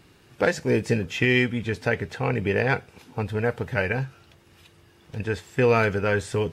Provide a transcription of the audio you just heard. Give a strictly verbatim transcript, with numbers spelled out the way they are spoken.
Basically it's in a tube. You just take a tiny bit out onto an applicator and just fill over those sorts